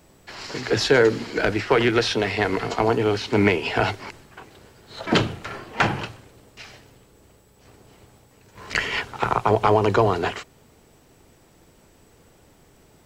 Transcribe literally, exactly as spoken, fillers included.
Uh, sir, uh, before you listen to him, I, I want you to listen to me. Uh, I, I, I want to go on that.